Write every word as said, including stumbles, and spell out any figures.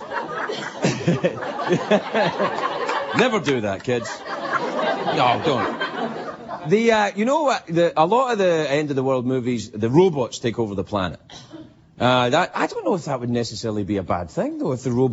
Never do that, kids. No, don't. The, uh, you know what, the, a lot of the end of the world movies, the robots take over the planet. Uh, that, I don't know if that would necessarily be a bad thing, though, if the robots